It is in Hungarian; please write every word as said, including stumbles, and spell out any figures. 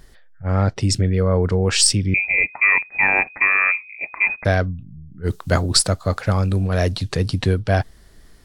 tíz millió eurós Siri de ők behúztak a Creandummal együtt egy időbe.